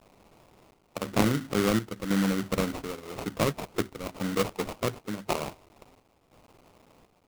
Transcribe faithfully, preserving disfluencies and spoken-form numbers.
Per tant, és evident que tenim una diferència de velocitat respecte a un dels costats d'una clau.